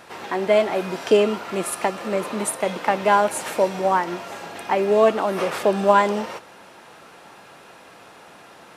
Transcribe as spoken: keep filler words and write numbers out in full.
And then I became Miss Kadika Girls Form one. I won on the Form one